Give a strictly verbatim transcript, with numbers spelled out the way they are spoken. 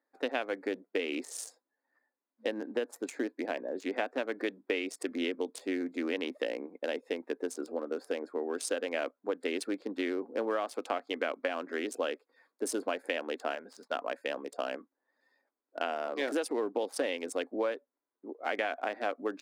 to have a good base. And that's the truth behind that, is you have to have a good base to be able to do anything. And I think that this is one of those things where we're setting up what days we can do. And we're also talking about boundaries, like this is my family time. This is not my family time. Um, yeah. 'cause that's what we're both saying is like, what I got, I have, we're